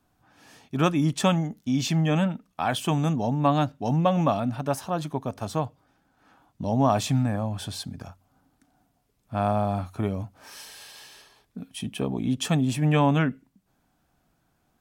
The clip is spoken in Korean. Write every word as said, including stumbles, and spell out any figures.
이러다 이천이십 년은 알 수 없는 원망한, 원망만 하다 사라질 것 같아서 너무 아쉽네요. 하셨습니다. 아, 그래요. 진짜 뭐 이천이십 년을